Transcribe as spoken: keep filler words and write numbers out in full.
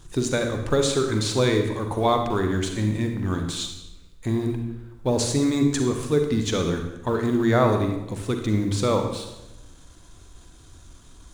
'tis that oppressor and slave are cooperators in ignorance, and, while seeming to afflict each other, are in reality afflicting themselves.